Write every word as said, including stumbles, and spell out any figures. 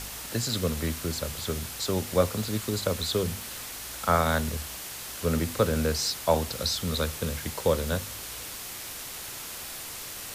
this is going to be the first episode. So welcome to the first episode, and I'm going to be putting this out as soon as I finish recording it.